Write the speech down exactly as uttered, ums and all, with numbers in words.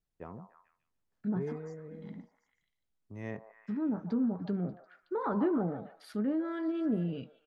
じゃん。まあ、そうですね。ね。どうな、でも、でも、まあ、でも、それなりに、